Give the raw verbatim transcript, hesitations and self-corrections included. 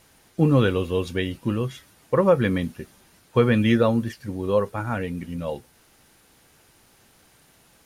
Uno de los dos vehículos, probablemente, fue vendido a un distribuidor Panhard en Grenoble.